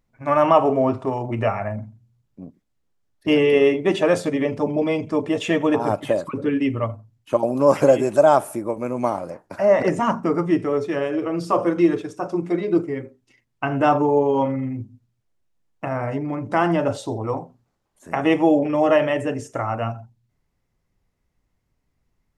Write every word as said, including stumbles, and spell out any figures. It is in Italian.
non amavo molto guidare. Mm. Perché? E invece adesso diventa un momento piacevole Ah, perché mi ascolto certo. il libro. C'ho un'ora di Quindi, traffico, meno male. eh, esatto, capito? Cioè, non so per dire, c'è stato un periodo che andavo mh, eh, in montagna da solo, Sì. avevo un'ora e mezza di strada